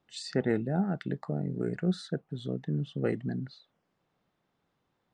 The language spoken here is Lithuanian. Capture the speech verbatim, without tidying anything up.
Seriale atliko įvairius epizodinius vaidmenis.